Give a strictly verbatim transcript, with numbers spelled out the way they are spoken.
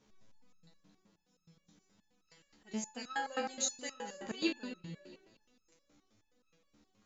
ресторан моргенштерна прибыли.